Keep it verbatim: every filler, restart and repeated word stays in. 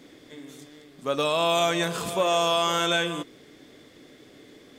ولا يخفى عليه